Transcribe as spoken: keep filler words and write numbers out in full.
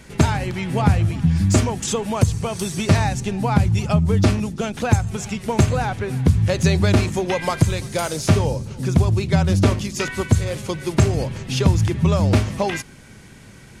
Irie, wiry, smoke so much, brothers be asking why the original gun clappers keep on clapping. Heads ain't ready for what my clique got in store, cause what we got in store keeps us prepared for the war. Shows get blown, hoes